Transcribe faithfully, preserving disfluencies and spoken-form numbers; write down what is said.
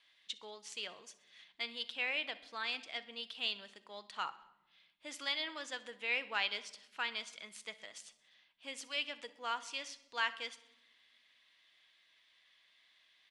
gold seals, and he carried a pliant ebony cane with a gold top. His linen was of the very whitest, finest, and stiffest, his wig of the glossiest, blackest,